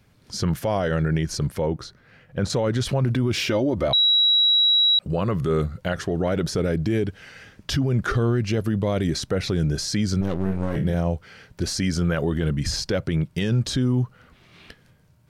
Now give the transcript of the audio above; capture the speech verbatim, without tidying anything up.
some fire underneath some folks. And so I just wanted to do a show about one of the actual write-ups that I did to encourage everybody, especially in this season that we're in right now, the season that we're going to be stepping into.